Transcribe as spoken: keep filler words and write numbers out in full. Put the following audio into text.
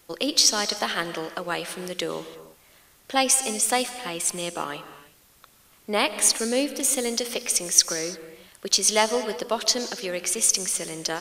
Pull each side of the handle away from the door. Place in a safe place nearby. Next, remove the cylinder fixing screw, which is level with the bottom of your existing cylinder